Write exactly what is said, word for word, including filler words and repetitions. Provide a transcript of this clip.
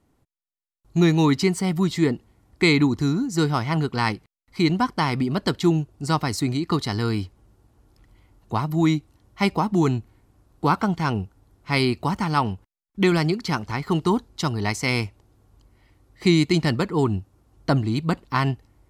Người ngồi trên xe vui chuyện, kể đủ thứ rồi hỏi han ngược lại, khiến bác Tài bị mất tập trung do phải suy nghĩ câu trả lời. Quá vui hay quá buồn, quá căng thẳng hay quá thả lỏng đều là những trạng thái không tốt cho người lái xe. Khi tinh thần bất ổn, tâm lý bất an